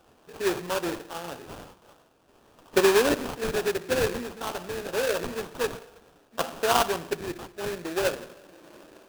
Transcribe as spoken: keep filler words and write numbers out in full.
This is mother's honesty. But the relationship that it says he is not a man of hell. He didn't set a problem to be explained away.